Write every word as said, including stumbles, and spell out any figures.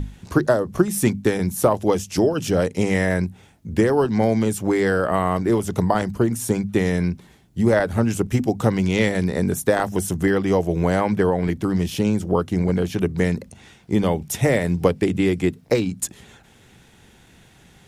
pre- uh, precinct in Southwest Georgia, and there were moments where um, it was a combined precinct and you had hundreds of people coming in and the staff was severely overwhelmed. There were only three machines working when there should have been, you know, ten, but they did get eight.